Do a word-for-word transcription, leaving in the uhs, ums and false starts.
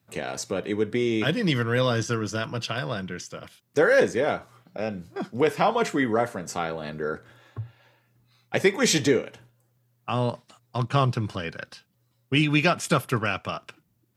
cast, but it would be... I didn't even realize there was that much Highlander stuff. There is, yeah. And with how much we reference Highlander, I think we should do it. I'll I'll contemplate it. We we got stuff to wrap up.